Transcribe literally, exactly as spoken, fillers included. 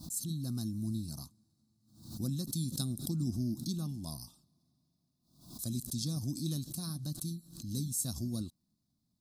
سلم المنيرة والتي تنقله إلى الله، فالاتجاه إلى الكعبة ليس هو